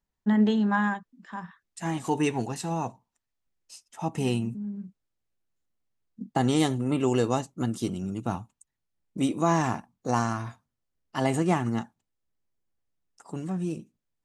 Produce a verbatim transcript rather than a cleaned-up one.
นั้นดีมากค่ะ ใช่โคเพผมก็ชอบชอบเพอืลงมตอนนี้ยังไม่รู้เลยว่ามันเขียนอย่างนี้หรือเปล่าวิว่าลาอะไรสักอย่างหนึ่งอ่ะคุณป่ะพี่